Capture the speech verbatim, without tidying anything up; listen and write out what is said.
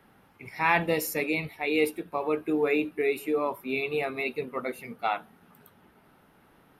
It had the second highest power-to-weight ratio of any American production car.